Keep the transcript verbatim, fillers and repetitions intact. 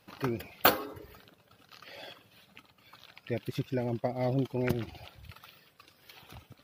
Okay. Kaya pisik lang ang paahon ko ngayon.